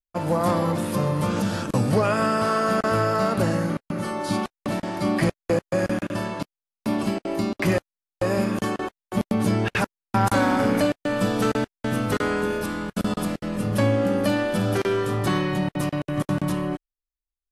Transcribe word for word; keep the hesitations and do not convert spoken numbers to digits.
want from a woman's good, good heart.